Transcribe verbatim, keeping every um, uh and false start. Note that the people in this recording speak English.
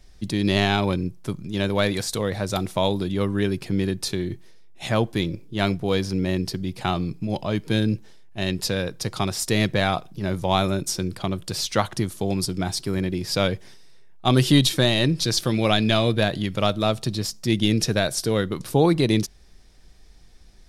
you do now and the, you know, the way that your story has unfolded, you're really committed to helping young boys and men to become more open and to to kind of stamp out, you know, violence and kind of destructive forms of masculinity. So I'm a huge fan just from what I know about you, but I'd love to just dig into that story. But before we get into